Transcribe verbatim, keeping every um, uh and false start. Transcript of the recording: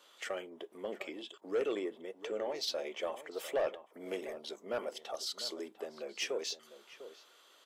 Trained monkeys readily admit to an ice age after the flood. Millions of mammoth tusks leave them no choice.